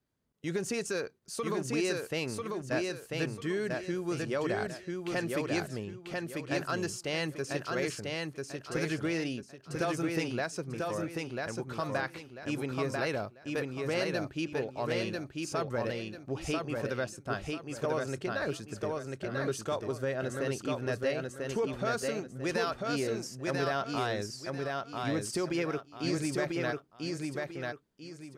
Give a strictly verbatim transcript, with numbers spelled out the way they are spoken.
You can see it's a sort of a weird thing. Sort of a weird thing. The dude who was yelled at can forgive me, can forgive and understand the situation, understand the situation to the degree that he doesn't think less of me, doesn't think less of me, and will come back even years later. Even years later, random people on a subreddit will hate me for the rest of the time. Hate me. Scott wasn't a kid. No, was just Scott wasn't a kid. I remember Scott was very understanding even that day. To a person without ears and without eyes and without eyes, you would still be able to easily recognize, easily recognize, easily.